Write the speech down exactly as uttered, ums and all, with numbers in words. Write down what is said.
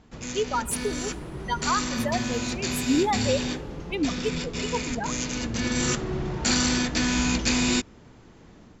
ही वास्तू दहा हजार वर्षे जुनी आहे हे माहित होते का तुला?